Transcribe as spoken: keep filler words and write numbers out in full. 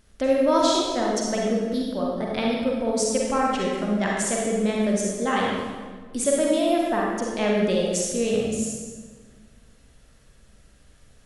The revulsion felt by good people at any proposed departure from the accepted methods of life is a familiar fact of everyday experience.